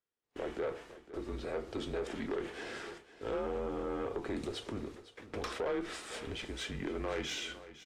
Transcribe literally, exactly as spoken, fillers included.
like that. Like that. It doesn't have doesn't have to be like. Uh, okay, let's put it. Let's put it on five, and as you can see, you have a nice, nice